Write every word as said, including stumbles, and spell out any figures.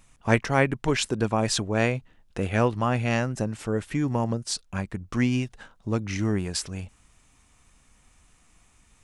I tried to push the device away. They held my hands, and for a few moments I could breathe luxuriously.